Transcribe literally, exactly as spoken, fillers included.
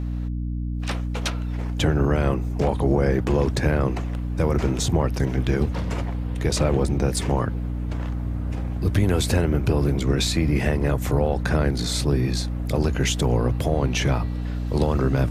Turn around, walk away, blow town. That would have been the smart thing to do. Guess I wasn't that smart. Lupino's tenement buildings were a seedy hangout for all kinds of sleaze. A liquor store, a pawn shop, a laundromat